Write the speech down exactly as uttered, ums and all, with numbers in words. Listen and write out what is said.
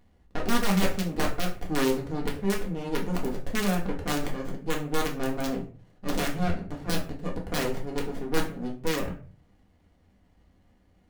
I even had him get escalated until it appeared to me that this was a two-acre process of getting rid of my money, as I hadn't the funds to put the place where it was originally there.